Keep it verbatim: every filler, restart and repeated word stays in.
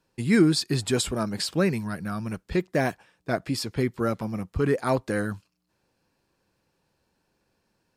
use is just what I'm explaining right now. I'm going to pick that, that piece of paper up. I'm going to put it out there.